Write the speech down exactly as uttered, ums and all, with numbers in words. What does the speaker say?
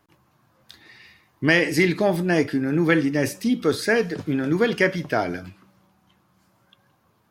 Mais il convenait qu'une nouvelle dynastie possède une nouvelle capitale.